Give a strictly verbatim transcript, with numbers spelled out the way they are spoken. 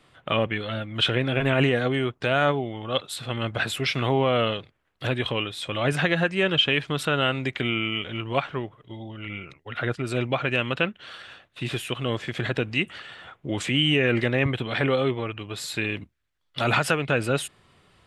اه بيبقى مشغلين اغاني عاليه قوي وبتاع ورقص، فما بحسوش ان هو هادي خالص. فلو عايز حاجه هاديه، انا شايف مثلا عندك ال- البحر وال- والحاجات اللي زي البحر دي عامه، في في السخنه وفي في الحتت دي، وفي الجناين بتبقى حلوه قوي برضو. بس على حسب انت عايزها